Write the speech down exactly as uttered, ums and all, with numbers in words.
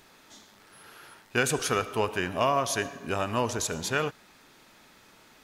Jeesukselle tuotiin aasi ja hän nousi sen selkään.